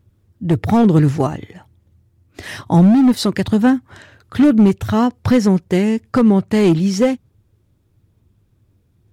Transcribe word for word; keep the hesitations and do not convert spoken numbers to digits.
de prendre le voile. En mille neuf cent quatre-vingts, Claude Métras présentait, commentait et lisait